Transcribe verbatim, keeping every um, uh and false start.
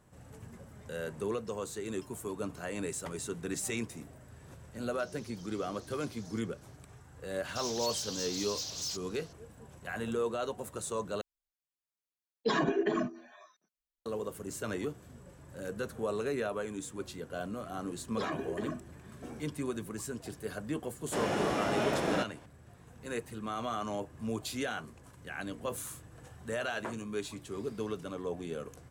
dawladda hoose inay ku foogan tahay inay samayso darisayntii in labaatankii guriba ama tobankii guriba hal loo sameeyo jooge yani la ogaado qofka soo galay la wada fariisanayo dadku waa laga yaabaa inuu iswaji yaqaano aanu ismagac aqoonin intii wada fariisan jirtay haddii qof ku soo galo aanay waji garanay inay tilmaamaan oo muujiyaan yani qof dheeraad inuu meeshii joogo dawladdana loogu yeero